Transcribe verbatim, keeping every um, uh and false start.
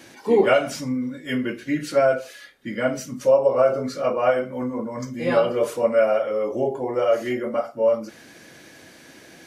Gut. Die ganzen im Betriebsrat, die ganzen Vorbereitungsarbeiten und, und, und, die ja. also von der äh, Ruhrkohle A G gemacht worden sind.